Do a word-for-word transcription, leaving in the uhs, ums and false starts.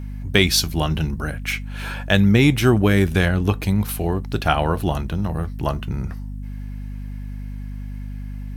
base of London Bridge, and made your way there looking for the Tower of London or London